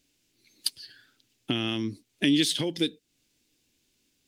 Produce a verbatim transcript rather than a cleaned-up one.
Um, and you just hope that